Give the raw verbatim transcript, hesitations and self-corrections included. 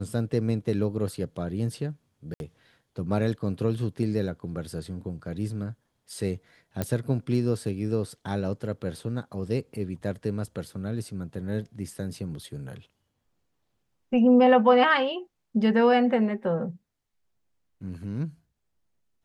constantemente logros y apariencia. B. Tomar el control sutil de la conversación con carisma. C. Hacer cumplidos seguidos a la otra persona. O D. Evitar temas personales y mantener distancia emocional. Si me lo pones ahí, yo te voy a entender todo. Uh-huh.